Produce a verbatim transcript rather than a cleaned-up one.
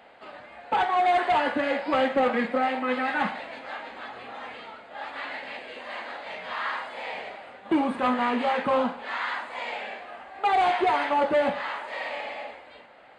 Vamos a darse el cuento, mis trae mañana. Busca una yaco para que anote.